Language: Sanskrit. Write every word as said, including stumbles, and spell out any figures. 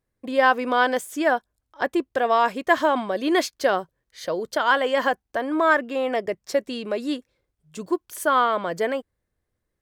इण्डियाविमानस्य अतिप्रवाहितः मलिनश्च शौचालयः तन्मार्गेण गच्छति मयि जुगुप्साम् अजनयत्।